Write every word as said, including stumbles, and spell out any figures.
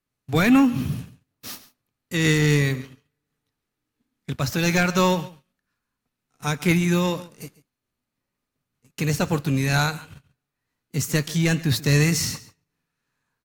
Bueno, eh, el pastor Edgardo ha querido eh, que en esta oportunidad esté aquí ante ustedes